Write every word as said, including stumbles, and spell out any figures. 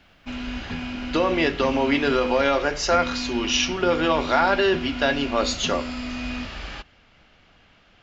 W Domje Domowiny we Wojerecach su šulerjo rady witani hosćo.